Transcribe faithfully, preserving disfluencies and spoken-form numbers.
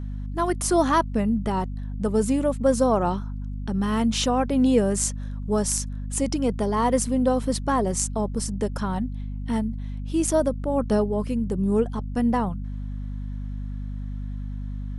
Now it so happened that the Wazir of Basora, a man short in years, was sitting at the lattice window of his palace opposite the Khan, and he saw the porter walking the mule up and down.